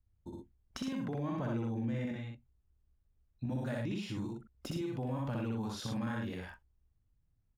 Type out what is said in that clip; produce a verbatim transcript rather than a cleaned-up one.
tye boma pa lobo mene. Mogadishu tye boma pa lobo Somalia.